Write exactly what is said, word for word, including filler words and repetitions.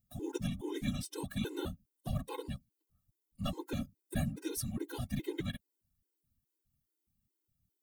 കൂടുതൽ ഗുളികകൾ സ്റ്റോക്കില്ലെന്ന് അവർ പറഞ്ഞു. നമുക്ക് രണ്ടു ദിവസം കൂടി കാത്തിരിക്കേണ്ടി വരും.